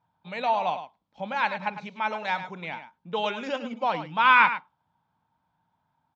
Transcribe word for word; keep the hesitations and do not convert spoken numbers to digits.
ไม่รอหรอกผมไม่อ่านในพันทิปมาโรงแรมคุณเนี่ยโดนเรื่องนี้บ่อยมาก